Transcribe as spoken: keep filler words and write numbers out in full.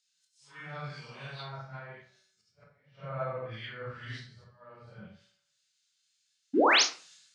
We had to win last night. Second shutout of the year for Houston Astros, and